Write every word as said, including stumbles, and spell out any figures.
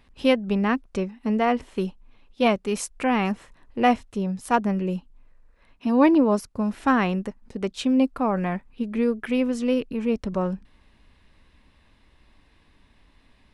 He had been active and healthy, yet his strength left him suddenly. And when he was confined to the chimney corner, he grew grievously irritable.